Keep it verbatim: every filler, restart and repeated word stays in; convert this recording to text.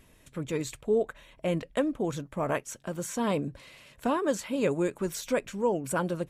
Produced pork and imported products are the same. Farmers here work with strict rules under the